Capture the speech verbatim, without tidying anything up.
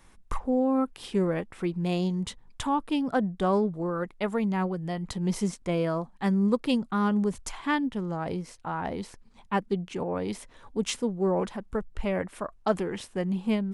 Poor curate remained, talking a dull word every now and then to Missus Dale, and looking on with tantalized eyes at the joys which the world had prepared for others than him.